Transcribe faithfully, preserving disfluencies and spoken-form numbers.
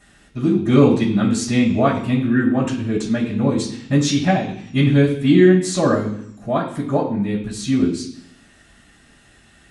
The little girl didn't understand why the kangaroo wanted her to make a noise, and she had, in her fear and sorrow, quite forgotten their pursuers.